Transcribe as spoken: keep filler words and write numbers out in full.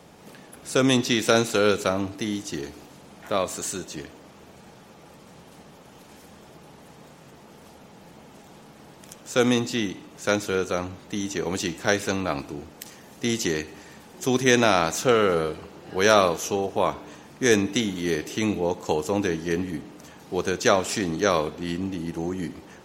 申命记三十二章第一节到十四节。申命记三十二章第一节，我们一起开声朗读。第一节：诸天啊，侧耳，我要说话，愿地也听我口中的言语。我的教训要淋漓如雨，